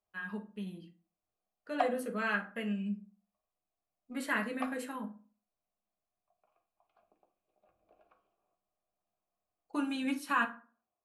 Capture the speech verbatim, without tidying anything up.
มาหกปีก็เลยรู้สึกว่าเป็นวิชาที่ไม่ค่อยชอบคุณมีวิชา